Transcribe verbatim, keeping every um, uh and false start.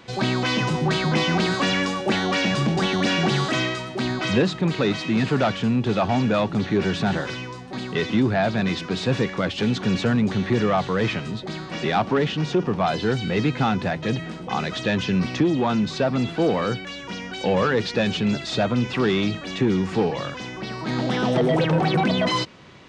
This completes the introduction to the Hohnbell Computer Center. If you have any specific questions concerning computer operations, the operations supervisor may be contacted on extension two one seven four or extension seven three two four.